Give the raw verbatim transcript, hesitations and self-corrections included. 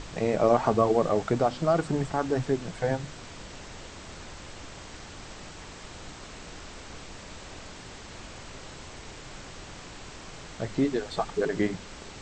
ايه اروح ادور او كده عشان اعرف ان في حد هيفيدني، فاهم؟ اكيد يا صاحبي، اكيد.